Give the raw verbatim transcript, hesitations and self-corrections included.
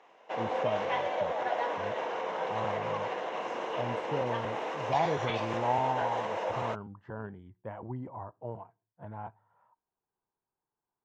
we started with Celtics, right? Um, and so that is a long-term journey that we are on. And I,